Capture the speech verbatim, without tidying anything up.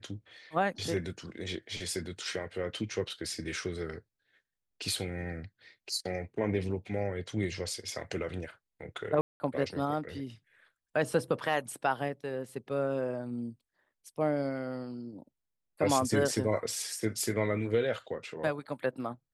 tout. Ouais, J'essaie beh de tout j'ai j'essaie de toucher un peu à tout, tu vois? Parce que c'est des choses, heu, qui sont qui sont en plein développement et tout et je vois c'est c'est un peu l'avenir. Donc heu, Ah oui, bah, je me complètement. com Puis ouais, ça, c'est pas prêt à disparaître. euh, C'est pas, euh, c'est pas un, bah, comment c'est c'est dire? c'est euh, dans c'est c'est dans la nouvelle ère, quoi, tu Ben vois? oui, complètement.